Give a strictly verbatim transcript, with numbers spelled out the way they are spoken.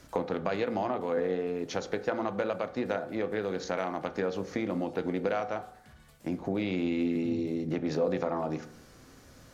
contro il Bayern Monaco, e ci aspettiamo una bella partita. Io credo che sarà una partita sul filo, molto equilibrata, in cui gli episodi faranno la differenza.